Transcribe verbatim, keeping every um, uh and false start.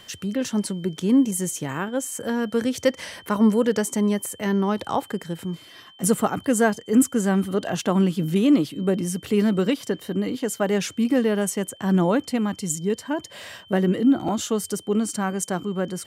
Spiegel schon zu Beginn dieses Jahres äh, berichtet. Warum wurde das denn jetzt erneut aufgegriffen? Also vorab gesagt, insgesamt wird erstaunlich wenig über diese Pläne berichtet, finde ich. Es war der Spiegel, der das jetzt erneut thematisiert hat, weil im Innenausschuss des Bundestages darüber diskutiert